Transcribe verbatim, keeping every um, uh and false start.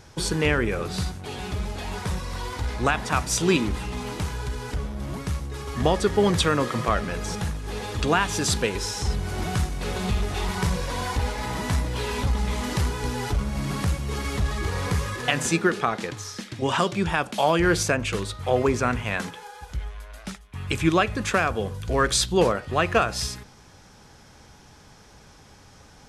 scenarios. Laptop sleeve. Multiple internal compartments. Glasses space. And secret pockets will help you have all your essentials always on hand. If you like to travel or explore like us,